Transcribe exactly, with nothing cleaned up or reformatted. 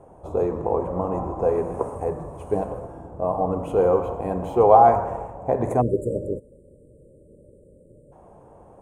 state employees money that they had, had spent uh, on themselves. And so I had to come to terms with